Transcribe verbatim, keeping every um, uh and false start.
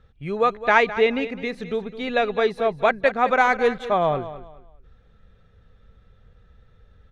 युवक टाइटैनिक दिस डुबकी लगबैसँ बड्ड घबरा गेल छल।